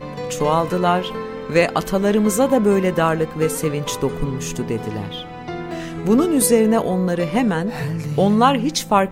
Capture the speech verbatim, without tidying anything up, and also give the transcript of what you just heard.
Çoğaldılar ve atalarımıza da böyle darlık ve sevinç dokunmuştu dediler. Bunun üzerine onları hemen, onlar hiç fark